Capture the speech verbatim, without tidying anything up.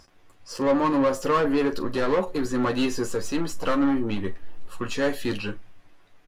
Соломоновы острова верят в диалог и взаимодействие со всеми странами в мире, включая Фиджи.